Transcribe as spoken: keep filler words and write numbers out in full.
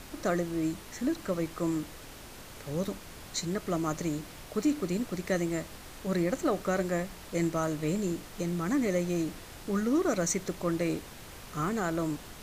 தழுவி சிலிர்க்க வைக்கும். போதும், சின்ன பிள்ளை மாதிரி குதி குதின்னு குதிக்காதீங்க, ஒரு இடத்துல உட்காருங்க என்பாள் வேணி என் மனநிலையை உள்ளூர ரசித்து கொண்டே. ஆனாலும்